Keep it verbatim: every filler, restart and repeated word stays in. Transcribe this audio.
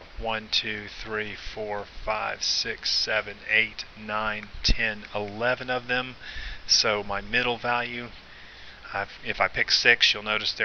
one, two, three, four, five, six, seven, eight, nine, ten, eleven of them. So my middle value, I've, if I pick six, you'll notice there